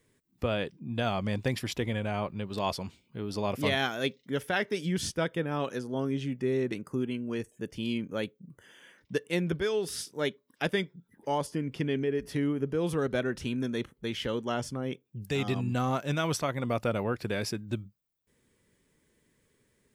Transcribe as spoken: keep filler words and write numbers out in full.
But no, man, thanks for sticking it out, and it was awesome. It was a lot of fun. Yeah, like the fact that you stuck it out as long as you did, including with the team, like the and the Bills, like I think Austin can admit it too. The Bills are a better team than they they showed last night. They um, did not, and I was talking about that at work today. I said the